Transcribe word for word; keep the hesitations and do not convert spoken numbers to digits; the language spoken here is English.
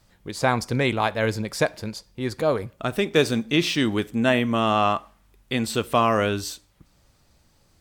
which sounds to me like there is an acceptance he is going. I think there's an issue with Neymar insofar as